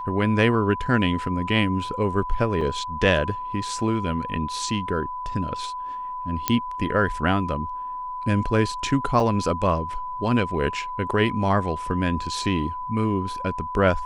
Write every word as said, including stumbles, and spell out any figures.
When they were returning from the games over Peleus dead, he slew them in Seagirt Tinus, and heaped the earth round them, and placed two columns above, one of which, a great marvel for men to see, moves at the breath